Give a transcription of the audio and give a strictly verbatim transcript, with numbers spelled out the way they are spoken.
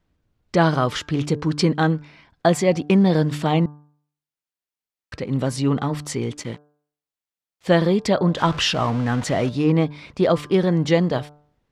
Darauf spielte Putin an, als er die inneren Feinde der Invasion aufzählte. Verräter und Abschaum nannte er jene, die auf ihren Gender